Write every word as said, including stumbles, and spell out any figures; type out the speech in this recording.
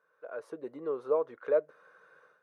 à ceux des dinosaures du clade